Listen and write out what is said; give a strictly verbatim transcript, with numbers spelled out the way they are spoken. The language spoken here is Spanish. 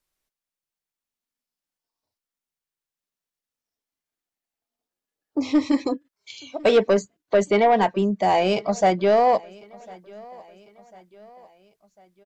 Oye, pues, pues tiene buena pinta, ¿eh? O sea, yo,